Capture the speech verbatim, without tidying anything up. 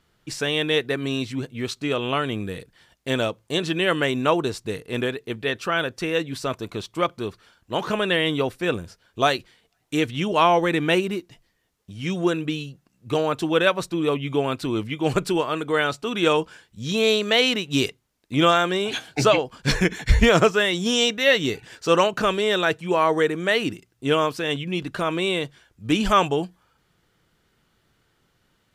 saying that, that means you, you're still learning that. And an engineer may notice that. And that if they're trying to tell you something constructive, don't come in there in your feelings. Like, if you already made it, you wouldn't be going to whatever studio you going to. If you going to an underground studio, you ain't made it yet. You know what I mean? So, you know what I'm saying? You ain't there yet. So don't come in like you already made it. You know what I'm saying? You need to come in, be humble,